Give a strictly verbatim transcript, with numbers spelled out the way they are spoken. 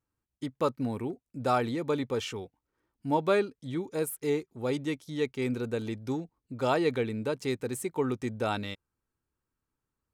ಇಪ್ಪತ್ಮೂರು, ದಾಳಿಯ ಬಲಿಪಶು, mobile USA ವೈದ್ಯಕೀಯ ಕೇಂದ್ರದಲ್ಲಿದ್ದು, ಗಾಯಗಳಿಂದ ಚೇತರಿಸಿಕೊಳ್ಳುತ್ತಿದ್ದಾನೆ.